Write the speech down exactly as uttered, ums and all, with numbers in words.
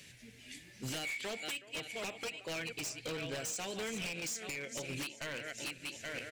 The Tropic of Capricorn is on the southern hemisphere of the Earth.